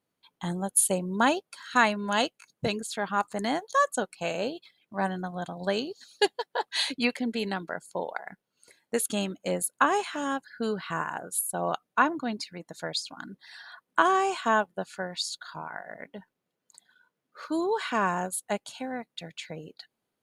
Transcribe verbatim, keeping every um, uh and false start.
And let's say Mike. Hi, Mike. Thanks for hopping in. That's okay. Running a little late. You can be number four. This game is I have, who has. So I'm going to read the first one. I have the first card. Who has a character trait